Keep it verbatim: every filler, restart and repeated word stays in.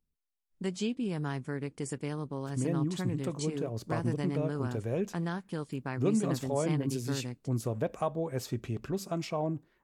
The G B M I verdict is available as an alternative to, rather than in lieu of, a not guilty by reason of insanity verdict. Unser Webabo S W P Plus anschauen.